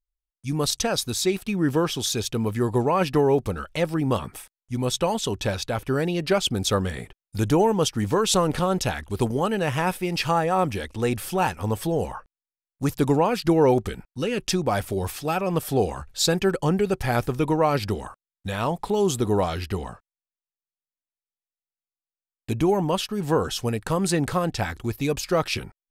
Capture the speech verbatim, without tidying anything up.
You must test the safety reversal system of your garage door opener every month. You must also test after any adjustments are made. The door must reverse on contact with a one and a half inch high object laid flat on the floor. With the garage door open, lay a two by four flat on the floor, centered under the path of the garage door. Now close the garage door. The door must reverse when it comes in contact with the obstruction.